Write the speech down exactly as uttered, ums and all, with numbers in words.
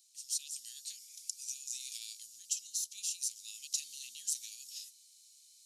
South America, though the uh, original species of llama ten million years ago